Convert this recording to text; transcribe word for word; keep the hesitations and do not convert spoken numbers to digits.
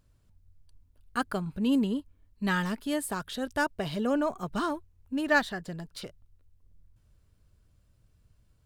આ કંપનીની નાણાકીય સાક્ષરતા પહેલોનો અભાવ નિરાશાજનક છે.